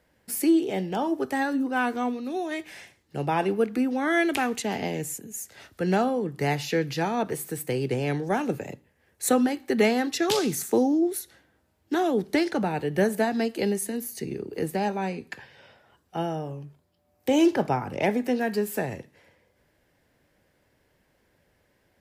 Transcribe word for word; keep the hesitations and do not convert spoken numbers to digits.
see and know what the hell you got going on, nobody would be worrying about your asses. But no, that's your job, is to stay damn relevant. So make the damn choice, fools. No, think about it. Does that make any sense to you? Is that like, uh, think about it. Everything I just said.